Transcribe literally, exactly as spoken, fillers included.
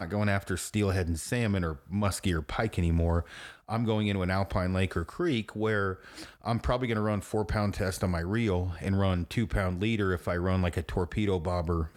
not going after steelhead and salmon or muskie or pike anymore. I'm going into an alpine lake or creek where I'm probably going to run four pound test on my reel and run two pound leader if I run like a torpedo bobber